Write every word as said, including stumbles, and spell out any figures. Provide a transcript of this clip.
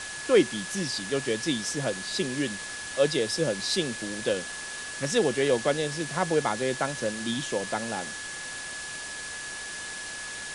对比自己，就觉得自己是很幸运，而且是很幸福的。可是我觉得有关键是，他不会把这些当成理所当然。